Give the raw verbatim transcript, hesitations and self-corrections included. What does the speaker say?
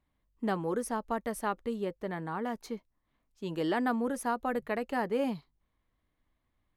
நம்மூரு சாப்பாட்ட சாப்ட்டு எத்தன நாளாச்சு... இங்கெல்லாம் நம்மூரு சாப்பாடு கெடைக்காதே...